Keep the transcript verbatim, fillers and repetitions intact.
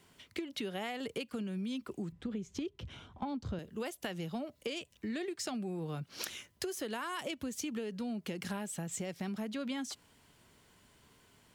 culturelle, économique ou touristique entre l'Ouest Aveyron et le Luxembourg. Tout cela est possible donc grâce à C F M Radio, bien sûr.